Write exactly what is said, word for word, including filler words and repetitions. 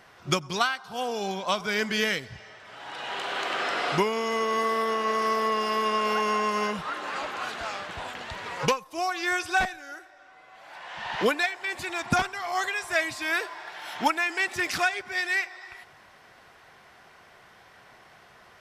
the black hole of the N B A. Boo. But four years later, when they mention the Thunder organization, when they mention Clay Bennett,